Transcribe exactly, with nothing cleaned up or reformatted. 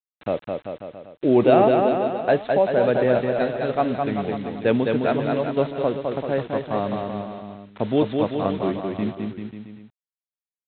Oder, Oder als Vorteil, weil der ganz schnell ranbringt. Der muss jetzt einfach nur das Parteiverfahren, Verbotsverfahren durchziehen.